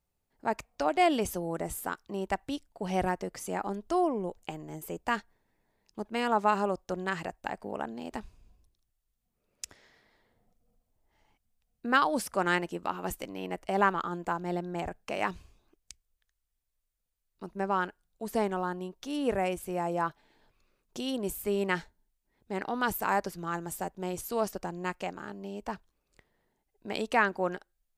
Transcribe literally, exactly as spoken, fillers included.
Vaikka todellisuudessa niitä pikkuherätyksiä on tullut ennen sitä, mutta me ei olla vaan haluttu nähdä tai kuulla niitä. Mä uskon ainakin vahvasti niin, että elämä antaa meille merkkejä. Mutta me vaan usein ollaan niin kiireisiä ja kiinni siinä meidän omassa ajatusmaailmassa, että me ei suostuta näkemään niitä. Me ikään kuin